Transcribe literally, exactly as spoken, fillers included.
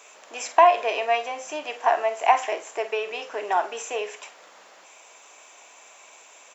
Despite the emergency department's efforts, the baby could not be saved.